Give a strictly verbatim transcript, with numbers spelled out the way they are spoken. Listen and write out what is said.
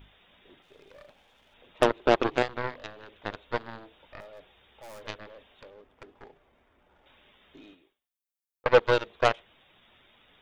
So it's about November, and it's got a swimming uh, pond in it, so it's pretty cool. The little bit of splash